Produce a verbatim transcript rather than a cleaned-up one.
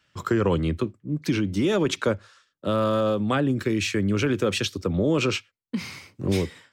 легкой иронии. Тут, ну, ты же девочка, э, маленькая еще, неужели ты вообще что-то можешь? Вот.